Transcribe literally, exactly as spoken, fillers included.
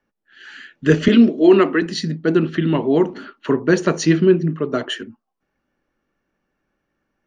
The film won a British Independent Film Award for Best Achievement in Production.